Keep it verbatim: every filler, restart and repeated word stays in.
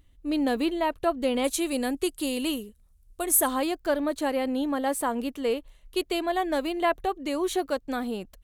मी नवीन laptop देण्याची विनंती केली, पण सहाय्यक कर्मचाऱ्यांनी मला सांगितले की ते मला नवीन लॅपटॉप देऊ शकत नाहीत.